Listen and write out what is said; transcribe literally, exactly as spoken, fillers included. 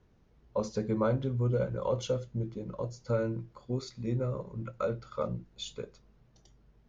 Aus der Gemeinde wurde eine Ortschaft mit den Ortsteilen Groß Lehna und Alt Rannstedt.